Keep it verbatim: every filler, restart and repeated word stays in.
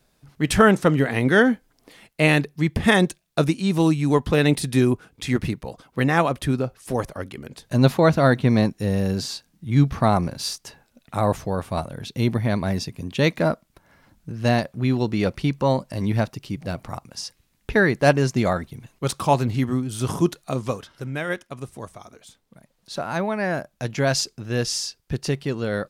Return from your anger and repent of the evil you were planning to do to your people. We're now up to the fourth argument. And the fourth argument is, you promised our forefathers, Abraham, Isaac, and Jacob, that we will be a people, and you have to keep that promise. Period. That is the argument. What's called in Hebrew, zechut avot, the merit of the forefathers. Right. So I want to address this particular